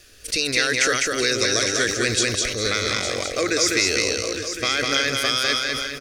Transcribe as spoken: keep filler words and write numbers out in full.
fifteen-yard truck with electric winch plow. Otisfield, five nine five